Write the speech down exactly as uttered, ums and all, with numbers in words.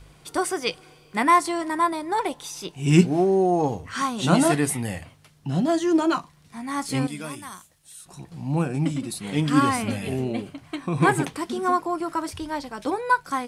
一筋ななじゅうななねんの歴史。えおー、はい、老舗ですね。ななじゅうなな ななじゅうななもう演技いいですね。演技いいですね。まず滝川工業株式会社がどんな会